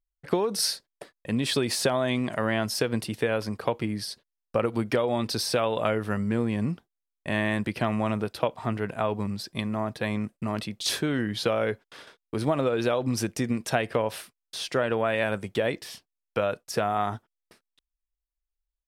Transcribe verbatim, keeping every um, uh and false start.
Records, initially selling around seventy thousand copies, but it would go on to sell over a million and become one of the top one hundred albums in nineteen ninety-two. So it was one of those albums that didn't take off straight away out of the gate, but uh,